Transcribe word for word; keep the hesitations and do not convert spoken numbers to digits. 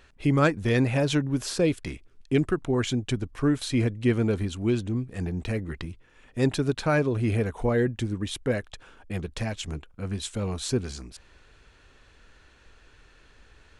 He might then hazard with safety, in proportion to the proofs he had given of his wisdom and integrity, and to the title he had acquired to the respect and attachment of his fellow citizens.